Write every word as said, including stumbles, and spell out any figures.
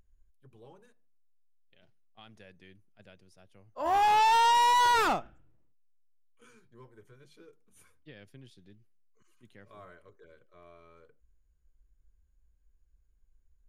You're blowing it? Yeah. I'm dead, dude. I died to a satchel. Oh! You want me to finish it? Yeah, finish it, dude. Be careful. All right. Okay. Uh.